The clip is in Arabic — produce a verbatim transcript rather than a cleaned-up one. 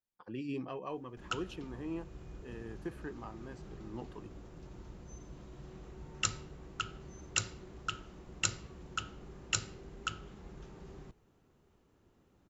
تعليم أو، أو ما بتحاولش إن هي آآ تفرق مع الناس في النقطة دي.